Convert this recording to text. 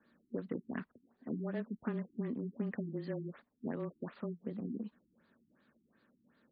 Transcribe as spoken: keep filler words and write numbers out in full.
with this act, and whatever punishment we think of deserve, that will suffer willingly.